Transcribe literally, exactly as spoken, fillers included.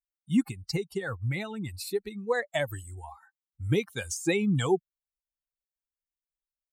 you can take care of mailing and shipping wherever you are. Make the same no